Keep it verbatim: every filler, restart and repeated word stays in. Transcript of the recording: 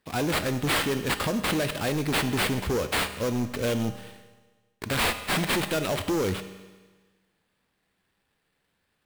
alles ein bisschen, es kommt vielleicht einiges ein bisschen kurz und ähm, das zieht sich dann auch durch.